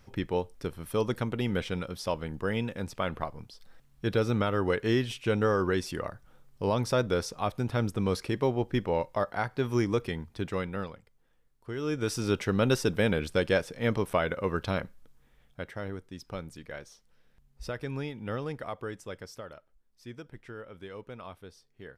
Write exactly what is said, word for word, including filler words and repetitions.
people to fulfill the company mission of solving brain and spine problems. It doesn't matter what age, gender, or race you are. Alongside this, oftentimes the most capable people are actively looking to join Neuralink. Clearly, this is a tremendous advantage that gets amplified over time. I try with these puns, you guys. Secondly, Neuralink operates like a startup. See the picture of the open office here.